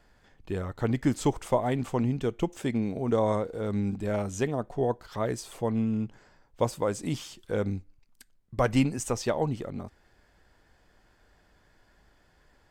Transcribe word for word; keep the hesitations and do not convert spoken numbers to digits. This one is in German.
der Karnickelzuchtverein von Hintertupfingen oder ähm, der Sängerchorkreis von was weiß ich. Ähm, bei denen ist das ja auch nicht anders.